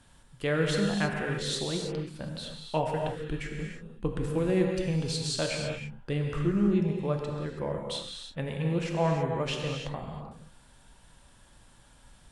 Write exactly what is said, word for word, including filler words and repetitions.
Garrison, after a slight defense, offered to capitulate, but before they obtained a cessation, they imprudently neglected their guards, and the English army rushed in upon them.